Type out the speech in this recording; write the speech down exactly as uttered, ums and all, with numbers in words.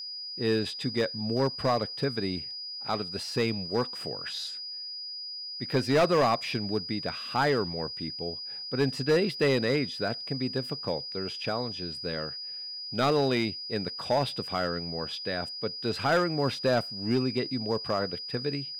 is to get more productivity out of the same workforce. Because the other option would be to hire more people. But in today's day and age, that can be difficult. There's challenges there, not only in the cost of hiring more staff, but does hiring more staff really get you more productivity?